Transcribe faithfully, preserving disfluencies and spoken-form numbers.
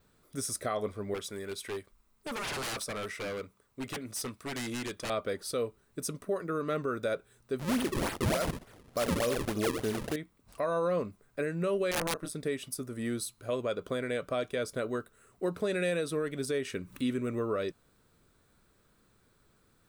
This is Colin from Worse in the Industry. We have a lot of laughs on our show, and we get into some pretty heated topics, so it's important to remember that the views expressed by the host of the Worse in the Industry are our own, and in no way are representations of the views held by the Planet Ant Podcast Network or Planet Ant as an organization, even when we're right.